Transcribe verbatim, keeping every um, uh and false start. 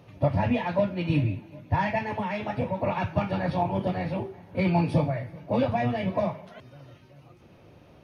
তথাপি আগত নিদিবি তাৰ কাৰণে মই আই মাতি সকলো আহ্বান জনাইছো অনুৰোধ জনাইছো এই মঞ্চ পাই কৰিব পাৰিব লাগিব ক